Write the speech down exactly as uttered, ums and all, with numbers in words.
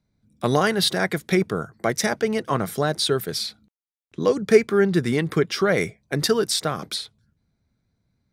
Align a stack of paper by tapping it on a flat surface. Load paper into the input tray until it stops.